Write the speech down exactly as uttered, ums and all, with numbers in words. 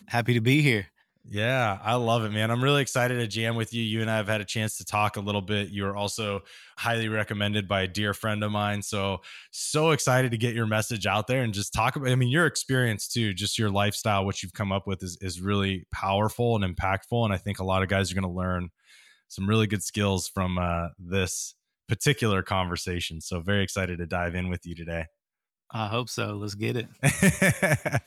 Happy to be here. Yeah, I love it, man. I'm really excited to jam with you. You and I have had a chance to talk a little bit. You're also highly recommended by a dear friend of mine. So, so excited to get your message out there and just talk about, I mean, your experience too, just your lifestyle, what you've come up with is, is really powerful and impactful. And I think a lot of guys are going to learn some really good skills from uh, this particular conversation. So very excited to dive in with you today. I hope so. Let's get it.